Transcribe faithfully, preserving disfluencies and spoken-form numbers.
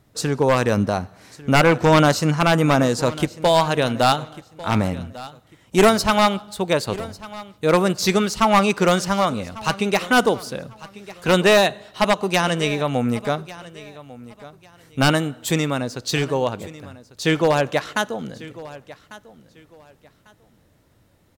즐거워하련다. 나를 구원하신 하나님 안에서 기뻐하련다. 아멘. 이런 상황 속에서도 여러분 지금 상황이 그런 상황이에요. 바뀐 게 하나도 없어요. 그런데 하박국이 하는 얘기가 뭡니까? 나는 주님 안에서 즐거워하겠다. 즐거워할 게 하나도 없는데.